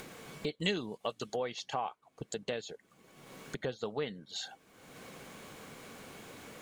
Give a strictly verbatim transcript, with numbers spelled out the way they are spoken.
It knew of the boy's talk with the desert, because the winds